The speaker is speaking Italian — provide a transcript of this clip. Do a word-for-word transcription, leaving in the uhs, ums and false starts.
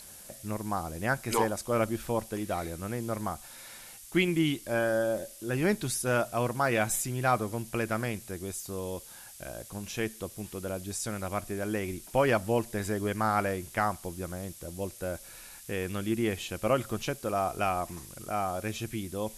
normale, neanche no. se è la squadra più forte d'Italia, non è normale. Quindi eh, la Juventus ha ormai assimilato completamente questo eh, concetto appunto della gestione da parte di Allegri. Poi a volte esegue male in campo, ovviamente, a volte eh, non gli riesce, però il concetto l'ha, l'ha, l'ha recepito